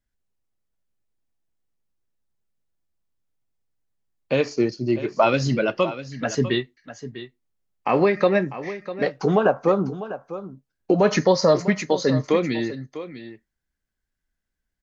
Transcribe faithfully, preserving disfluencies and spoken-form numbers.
F, c'est le truc dégueu. Bah vas-y, bah la pomme, bah c'est B. Ah ouais, quand même. Mais pour moi, la pomme, au moins tu penses à un fruit, tu penses à une pomme et